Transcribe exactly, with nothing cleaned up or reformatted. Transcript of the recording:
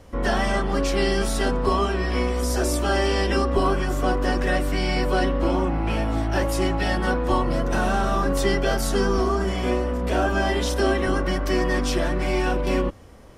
Да, я мучаюсь от боли, со своей любовью фотографии в альбоме о тебе напомнит, а он тебя целует, говорит, что любит и ночами обнимает.